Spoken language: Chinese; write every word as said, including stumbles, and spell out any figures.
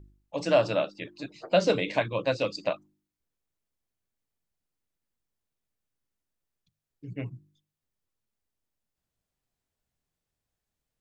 我知道知道，就就但是没看过，但是我知道。嗯哼